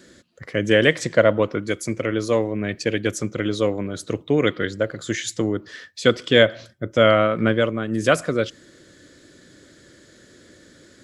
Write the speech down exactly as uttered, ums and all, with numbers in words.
Такая диалектика работает, децентрализованные-децентрализованные структуры, то есть, да, как существует. Все-таки это, наверное, нельзя сказать,